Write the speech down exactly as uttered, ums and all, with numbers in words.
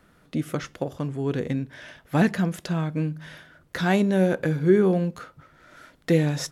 die versprochen wurde in Wahlkampftagen, keine Erhöhung des